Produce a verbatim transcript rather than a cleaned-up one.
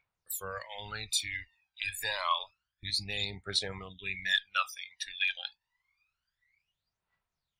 refer only to Yvel, whose name presumably meant nothing to Leland.